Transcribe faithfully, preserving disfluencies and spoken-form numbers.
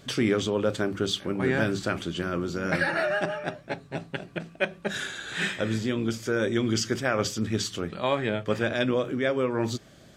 Three years old that time, Chris, when oh, the yeah. band started. Yeah, I was. Uh, I was the youngest uh, youngest guitarist in history. Oh yeah. But uh, anyway, yeah, we were around